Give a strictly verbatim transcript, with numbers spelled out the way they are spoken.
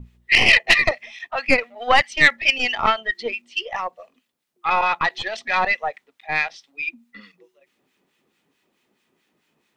Okay, what's your opinion on the J T album? Uh, I just got it like the past week.